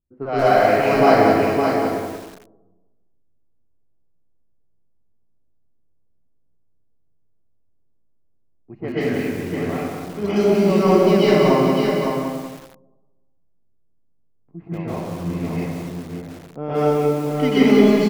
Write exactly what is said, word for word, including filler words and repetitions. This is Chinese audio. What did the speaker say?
在外面外面。无限制，无限制，不需要念吗？念吗？不需要念。嗯，这个东西